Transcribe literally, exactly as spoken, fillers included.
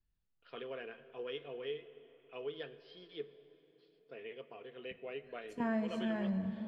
เขาเรียกว่าอะไรนะเอาไว้เอาไว้เอาไว้ยังชีพใส่ในกระเป๋าที่เขาเล็กไว้อีกใบหใช่นึ่งเพราะเราไม่ใช่รู้ว่า